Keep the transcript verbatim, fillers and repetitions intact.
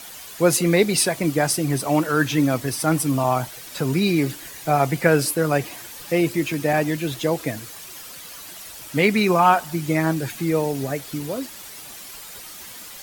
was he maybe second-guessing his own urging of his sons-in-law to leave uh, because they're like, hey, future dad, you're just joking. Maybe Lot began to feel like he was